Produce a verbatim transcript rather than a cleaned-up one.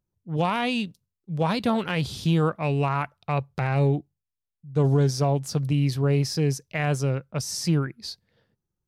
why why don't I hear a lot about the results of these races as a, a series?